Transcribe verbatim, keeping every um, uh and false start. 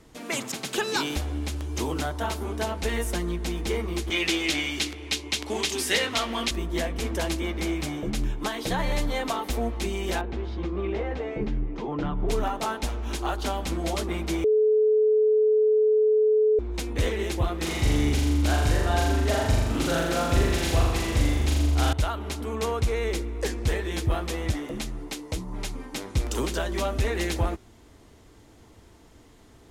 Tunatafuta pesa nyipigeni kelele, kutusema mwampigia gita ngedeli. Maisha yenye mafupi hatuishi milele, tunakula bata acha muone ge mbele kwa mbele. Mbele kwa mbele, hata mtuloge mbele kwa mbele, tutajua mbele kwa